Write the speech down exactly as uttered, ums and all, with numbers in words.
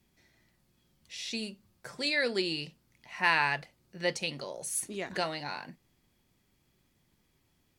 She clearly had the tingles yeah. going on.